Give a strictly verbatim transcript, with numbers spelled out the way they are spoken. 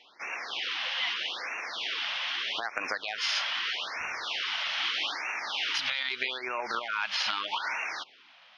Happens, I guess. It's very, very old rod, so